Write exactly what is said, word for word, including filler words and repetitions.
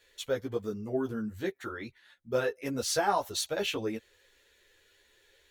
perspective of the Northern victory, but in the South especially,